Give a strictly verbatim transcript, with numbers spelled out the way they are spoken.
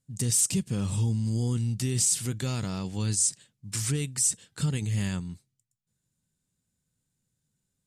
The skipper whom won this regatta was Briggs Cunningham.